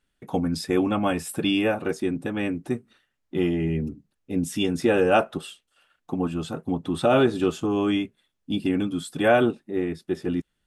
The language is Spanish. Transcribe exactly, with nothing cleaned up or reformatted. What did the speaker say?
Comencé una maestría recientemente eh, en ciencia de datos. Como yo, sa- como tú sabes, yo soy ingeniero industrial, eh, especialista